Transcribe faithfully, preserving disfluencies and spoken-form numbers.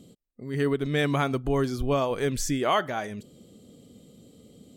We're here with the man behind the boards as well, M C, our guy, M C.